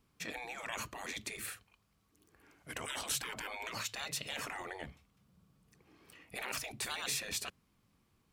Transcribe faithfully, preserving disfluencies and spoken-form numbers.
Een nieuw dag positief. Het orgel staat er nog steeds in Groningen. In achttien tweeënzestig